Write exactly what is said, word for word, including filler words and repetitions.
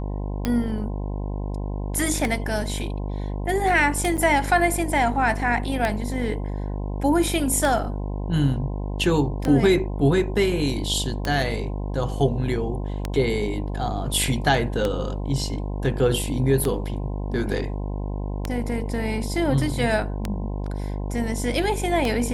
嗯之前的歌曲，但是他现在放在现在的话，他依然就是不会逊色，嗯，就不会不会被时代的洪流给呃取代的一些的歌曲音乐作品，对不对？对对对，所以我就觉得，嗯、真的是因为现在有一些。